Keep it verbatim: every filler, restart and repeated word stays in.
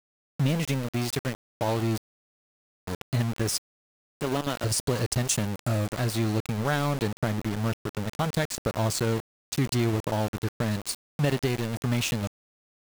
managing these different qualities and this dilemma of split attention of as you're looking around and trying to be immersed within the context, but also to deal with all the different metadata information